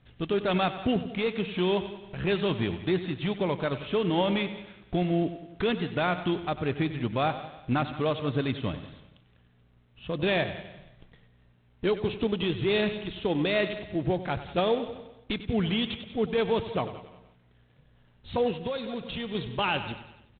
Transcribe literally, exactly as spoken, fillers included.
Doutor Itamar, por que que o senhor resolveu, decidiu colocar o seu nome como candidato a prefeito de Ubá nas próximas eleições? Sodré, eu costumo dizer que sou médico por vocação e político por devoção. São os dois motivos básicos